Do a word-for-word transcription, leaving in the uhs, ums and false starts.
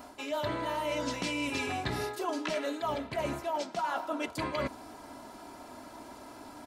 Too many long days gone by for me to